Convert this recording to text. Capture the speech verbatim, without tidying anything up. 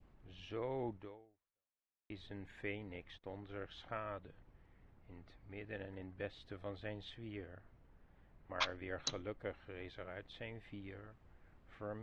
Zo doof is een Phoenix zonder schade, in het midden en in het beste van zijn zwier, maar weer gelukkiger is er uit zijn vier,